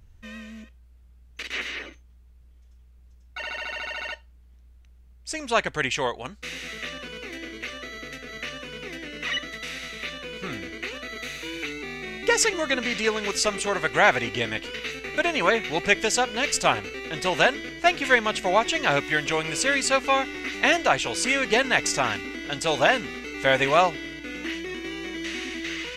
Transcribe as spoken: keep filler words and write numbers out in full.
Seems like a pretty short one. Hmm. Guessing we're going to be dealing with some sort of a gravity gimmick. But anyway, we'll pick this up next time. Until then, thank you very much for watching. I hope you're enjoying the series so far, and I shall see you again next time. Until then, fare thee well.